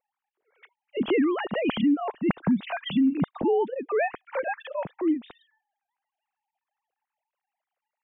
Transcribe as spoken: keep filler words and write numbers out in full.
The generalization of this construction is called a graph product of groups.